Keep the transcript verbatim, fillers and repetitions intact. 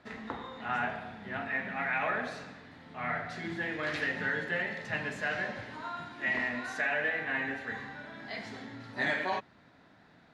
Uh, yeah, and our hours are Tuesday, Wednesday, Thursday, ten to seven, and Saturday, nine to three. Excellent. And if